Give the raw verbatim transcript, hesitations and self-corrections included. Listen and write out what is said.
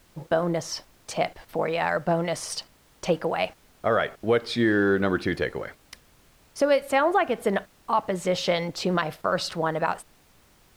bonus tip for you, or bonus takeaway. All right. What's your number two takeaway? So it sounds like it's in opposition to my first one about